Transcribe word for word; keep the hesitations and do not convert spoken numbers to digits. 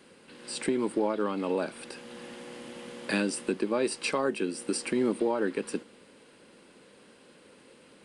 stream of water on the left. As the device charges, the stream of water gets a